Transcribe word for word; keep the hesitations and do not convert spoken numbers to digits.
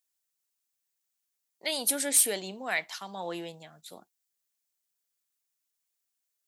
那你就是雪梨木耳汤吗？我以为你要做。